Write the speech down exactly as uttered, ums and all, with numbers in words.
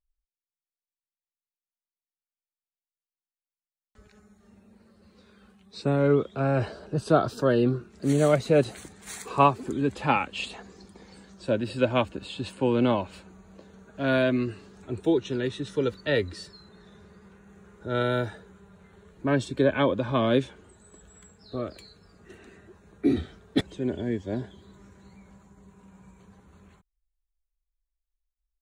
So uh, this is that frame, and you know I said half it was attached, so this is the half that's just fallen off. Um, unfortunately it's just full of eggs. Uh, managed to get it out of the hive, but turn it over.